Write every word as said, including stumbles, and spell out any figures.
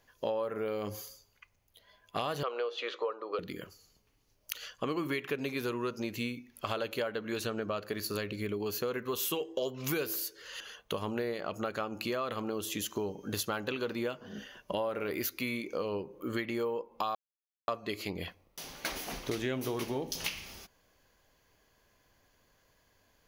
और आज हमने उस चीज़ को अनडू कर दिया। हमें कोई वेट करने की ज़रूरत नहीं थी। हालांकि आरडब्ल्यूए से हमने बात करी सोसाइटी के लोगों से और इट वाज सो ऑब्वियस, तो हमने अपना काम किया और हमने उस चीज़ को डिसमेंटल कर दिया और इसकी वीडियो आप, आप देखेंगे। तो जी हम डोर को